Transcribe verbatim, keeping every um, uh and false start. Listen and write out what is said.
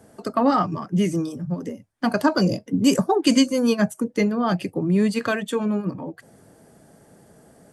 とかは、まあ、ディズニーの方で。なんか多分ね、ディ本家ディズニーが作ってんのは結構ミュージカル調のものが多くて